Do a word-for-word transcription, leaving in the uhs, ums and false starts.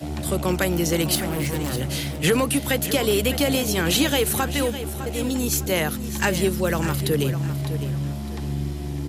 Campagne des élections régionales. Je m'occuperai de Calais et des Calaisiens. J'irai frapper au des ministères. Aviez-vous à leur marteler?